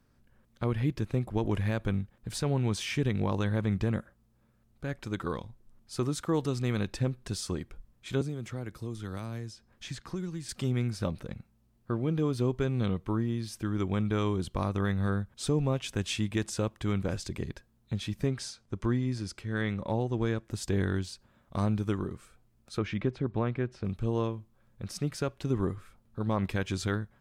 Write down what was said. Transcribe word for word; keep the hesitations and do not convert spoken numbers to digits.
I would hate to think what would happen if someone was shitting while they're having dinner. Back to the girl. So this girl doesn't even attempt to sleep. She doesn't even try to close her eyes. She's clearly scheming something. Her window is open and a breeze through the window is bothering her so much that she gets up to investigate. And she thinks the breeze is carrying all the way up the stairs onto the roof. So she gets her blankets and pillow and sneaks up to the roof. Her mom catches her,